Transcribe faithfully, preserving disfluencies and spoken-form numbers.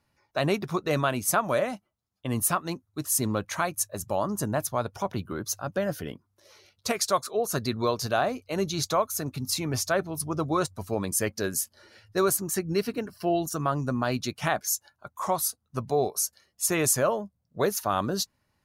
They need to put their money somewhere and in something with similar traits as bonds, and that's why the property groups are benefiting. Tech stocks also did well today. Energy stocks and consumer staples were the worst performing sectors. There were some significant falls among the major caps across the bourse. C S L, Wesfarmers,